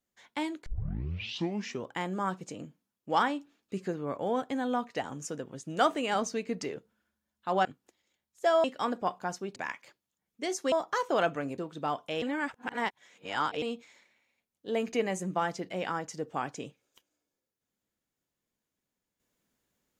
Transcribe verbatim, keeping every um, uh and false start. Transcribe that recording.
and social and marketing. Why? Because we were all in a lockdown, so there was nothing else we could do. However, so on the podcast we're back. This week, I thought I'd bring you talked about A I. LinkedIn has invited A I to the party.